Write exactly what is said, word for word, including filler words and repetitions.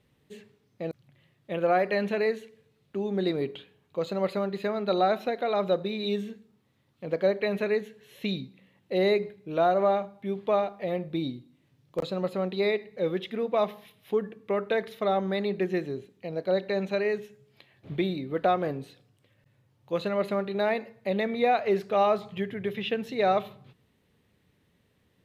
and, and the right answer is two millimeter. Question number seventy-seven. The life cycle of the bee is, and the correct answer is C, egg, larva, pupa and bee. Question number seventy-eight. Uh, which group of food protects from many diseases? And the correct answer is B, vitamins. Question number seventy-nine. Anemia is caused due to deficiency of,